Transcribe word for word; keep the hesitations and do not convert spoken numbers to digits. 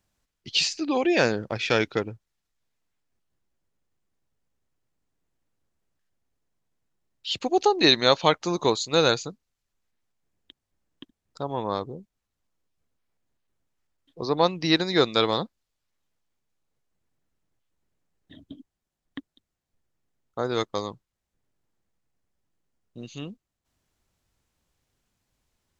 İkisi de doğru yani aşağı yukarı. Hipopotam diyelim ya, farklılık olsun, ne dersin? Tamam abi. O zaman diğerini gönder bana. Hadi bakalım. Hı hı.